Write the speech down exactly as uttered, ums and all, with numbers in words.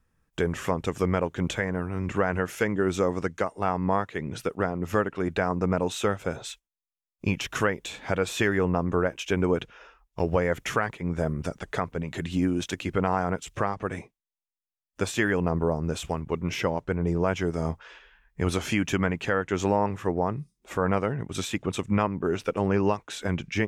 in front of the metal container and ran her fingers over the Gotlau markings that ran vertically down the metal surface. Each crate had a serial number etched into it, a way of tracking them that the company could use to keep an eye on its property. The serial number on this one wouldn't show up in any ledger, though. It was a few too many characters long, for one. For another, it was a sequence of numbers that only Lux and Jinx